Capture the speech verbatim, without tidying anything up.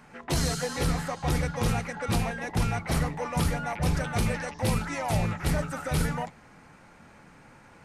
Cuídate mi raza para que toda la gente lo baile con la caja colombiana, guachana, que de acordeón. Este es el ritmo.